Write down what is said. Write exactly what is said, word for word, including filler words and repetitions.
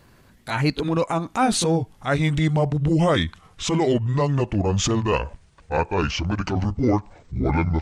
Kahit umuno ang aso ay hindi mabubuhay sa loob ng naturang selda. Atay sa medical report, walang